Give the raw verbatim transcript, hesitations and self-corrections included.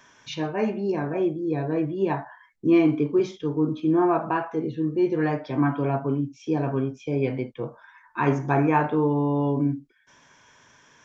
Diceva vai via, vai via, vai via. Niente, questo continuava a battere sul vetro, lei ha chiamato la polizia, la polizia gli ha detto hai sbagliato